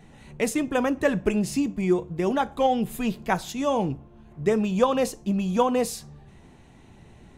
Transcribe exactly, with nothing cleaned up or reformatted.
Es simplemente el principio de una confiscación de millones y millones